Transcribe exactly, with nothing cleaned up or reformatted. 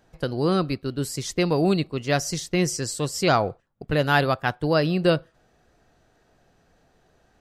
no âmbito do Sistema Único de Assistência Social. O plenário acatou ainda